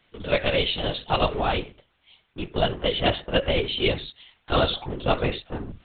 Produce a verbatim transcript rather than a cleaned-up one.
requereixen estar a l'aguait i plantejar estratègies que les contrarresten.